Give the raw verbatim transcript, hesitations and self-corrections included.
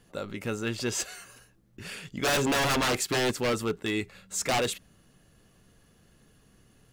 because there's just you guys know how my experience was with the Scottish